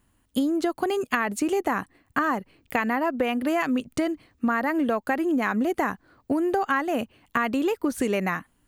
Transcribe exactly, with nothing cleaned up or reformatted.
ᱤᱧ ᱡᱚᱠᱷᱚᱱᱤᱧ ᱟᱹᱨᱡᱤ ᱞᱮᱫᱟ ᱟᱨ ᱠᱟᱱᱟᱲᱟ ᱵᱮᱝᱠ ᱨᱮᱭᱟᱜ ᱢᱤᱫᱴᱟᱝ ᱢᱟᱨᱟᱝ ᱞᱚᱠᱟᱨᱤᱧ ᱧᱟᱢ ᱞᱮᱫᱟ ᱩᱱᱫᱚ ᱟᱞᱮ ᱟᱹᱰᱤᱞᱮ ᱠᱩᱥᱤ ᱞᱮᱱᱟ ᱾